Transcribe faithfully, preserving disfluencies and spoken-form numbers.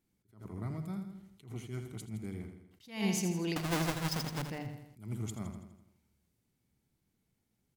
προγράμματα και αφοσιώθηκα στην εταιρεία. Ποια είναι η συμβουλή που δεν θα χάσετε ποτέ? Να μην χρωστάω.